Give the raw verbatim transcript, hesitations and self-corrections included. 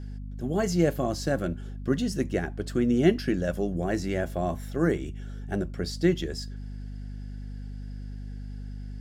The Y Z F R seven bridges the gap between the entry-level Y Z F R three and the prestigious